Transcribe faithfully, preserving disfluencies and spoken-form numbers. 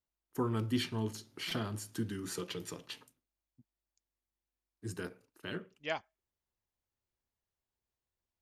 for an additional chance to do such and such. Is that fair? Yeah.